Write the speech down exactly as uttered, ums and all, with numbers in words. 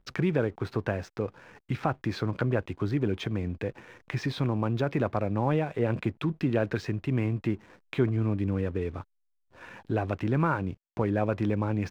scrivere questo testo i fatti sono cambiati così velocemente che si sono mangiati la paranoia e anche tutti gli altri sentimenti che ognuno di noi aveva. Lavati le mani, poi lavati le mani